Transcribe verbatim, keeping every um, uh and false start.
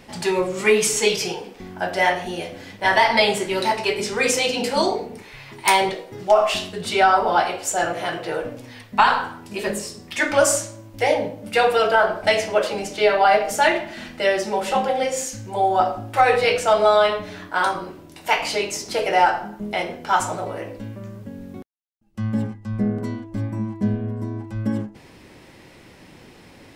to do a reseating of down here. Now that means that you'll have to get this reseating tool and watch the D I Y episode on how to do it. But if it's dripless, then job well done. Thanks for watching this D I Y episode. There is more shopping lists, more projects online, um, fact sheets, check it out and pass on the word.